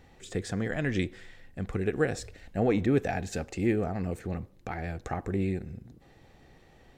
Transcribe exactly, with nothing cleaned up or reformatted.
take some of your energy and put it at risk. Now, what you do with that is up to you. I don't know if you want to buy a property and